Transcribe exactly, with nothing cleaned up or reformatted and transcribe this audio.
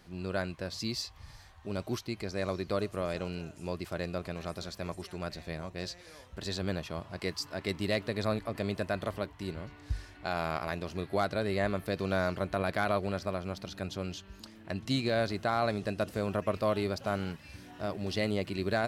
noranta-sis un acústic que es deia l'Auditori, però era un molt diferent del que nosaltres estem acostumats a fer, no? Que és precisament això, aquest, aquest directe, que és el, el que hem intentat reflectir, no? Uh, l'any dos mil quatre, diguem, hem fet una, hem rentat la cara algunes de les nostres cançons antigues i tal, hem intentat fer un repertori bastant uh, homogeni i equilibrat,